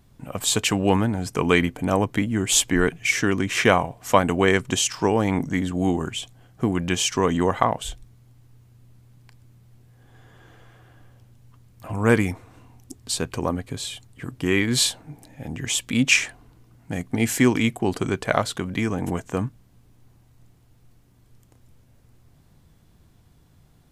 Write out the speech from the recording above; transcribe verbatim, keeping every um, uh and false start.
Of such a woman as the Lady Penelope, your spirit surely shall find a way of destroying these wooers who would destroy your house. Already, said Telemachus, your gaze and your speech make me feel equal to the task of dealing with them.